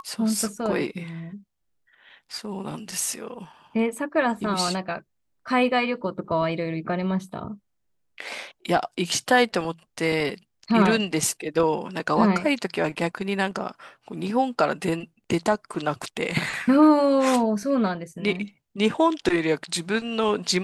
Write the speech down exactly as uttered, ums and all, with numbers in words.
ほんとすっそうでごい、すね。そうなんですよ。え、さくらさ厳しい。んはなんか、海外旅行とかはいろいろ行かれました？いや、行きたいと思っていはい。るんですけど、なんかはい。若い時は逆になんか、こう日本から出、出たくなくて、おー、そうなんですね。に、日本というよりは自分の地